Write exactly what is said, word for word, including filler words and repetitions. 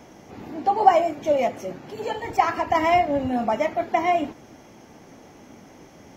তবু বাইরে চলে যাচ্ছে। কি জন্য চা খাতা হয়, বাজার করতে হয়।